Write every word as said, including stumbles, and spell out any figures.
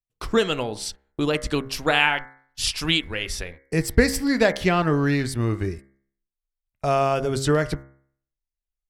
criminals who like to go drag street racing. It's basically that Keanu Reeves movie uh, that was directed